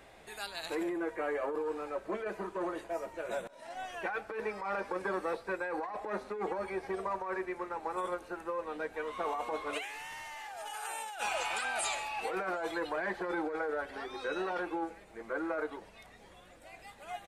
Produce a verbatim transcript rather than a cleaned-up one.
ತೆಂಗಿನಕಾಯಿ ಅವರು ನನ್ನ ಫುಲ್ ಹೆಸರು ತಗೊಳ್ತಾರೆ. ಕ್ಯಾಂಪೇನಿಂಗ್ ಮಾಡಕ್ ಬಂದಿರೋದು ಅಷ್ಟೇನೆ. ವಾಪಸ್ಸು ಹೋಗಿ ಸಿನಿಮಾ ಮಾಡಿ ನಿಮ್ಮನ್ನ ಮನೋರಂಜಿಸೋದು ನನ್ನ ಕೆಲಸ. ವಾಪಸ್ ಅಲ್ಲಿ ಒಳ್ಳೇದಾಗ್ಲಿ, ಮಹೇಶ್ ಅವ್ರಿಗೆ ಒಳ್ಳೇದಾಗ್ಲಿ, ನಿಮ್ಮೆಲ್ಲರಿಗೂ ನಿಮ್ಮೆಲ್ಲರಿಗೂ